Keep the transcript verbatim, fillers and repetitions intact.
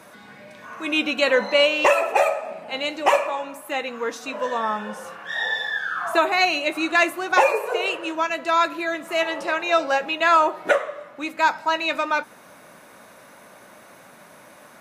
We need to get her bathed and into a home setting where she belongs. So hey, if you guys live out of state and you want a dog here in San Antonio, let me know. We've got plenty of them up.